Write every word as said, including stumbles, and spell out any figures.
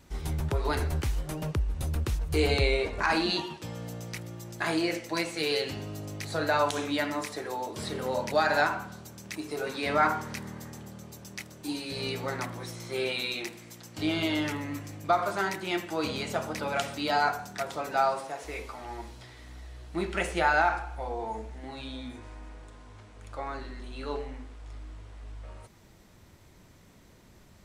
Pues bueno, eh, ahí, ahí después el soldado boliviano se lo, se lo guarda y se lo lleva. Y bueno, pues eh, tiene, va pasando el tiempo y esa fotografía al soldado se hace como muy preciada o muy, como le digo,